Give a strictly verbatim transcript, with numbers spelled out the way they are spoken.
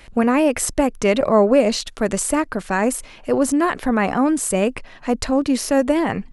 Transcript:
When I expected or wished for the sacrifice, it was not for my own sake. I told you so then.